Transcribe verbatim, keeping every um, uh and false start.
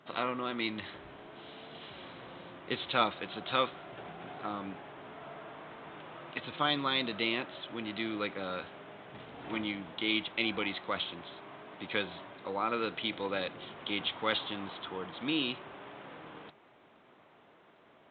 I don't know, I mean, it's tough. It's a tough, um, it's a fine line to dance when you do like a, when you gauge anybody's questions, because a lot of the people that gauge questions towards me